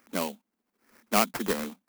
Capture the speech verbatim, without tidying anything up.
No, not today.